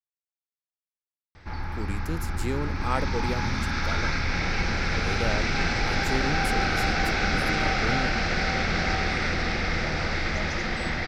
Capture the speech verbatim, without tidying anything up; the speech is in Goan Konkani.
कुडींतच जेवन आड पडया म्हूण चिंत्तालों, पळयल्यार आमचें रूम सर्विसींत